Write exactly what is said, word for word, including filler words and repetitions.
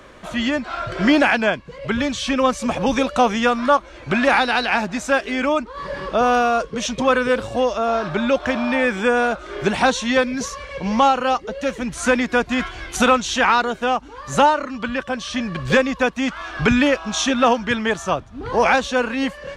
من عنان باللي الشينوانس محظوظين القضيه لنا باللي على العهد سائرون آه باش نتوارى ذي خو آه البلوقي النيذ ذي الحاشيه النس مره التفند السانيتاتيت تسرن الشعارات زار باللي قنشين بالذاني تاتيت باللي نشيل لهم بالمرصاد وعاش الريف